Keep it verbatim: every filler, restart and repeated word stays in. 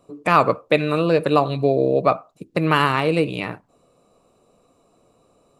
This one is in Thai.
เก่าแบบเป็นนั้นเลยเป็นลองโบว์แบบที่เป็นไม้อะไรอย่างเงี้ย